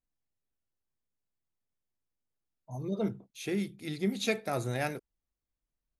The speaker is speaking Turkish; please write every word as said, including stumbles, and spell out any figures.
Anladım. Şey ilgimi çekti aslında. Yani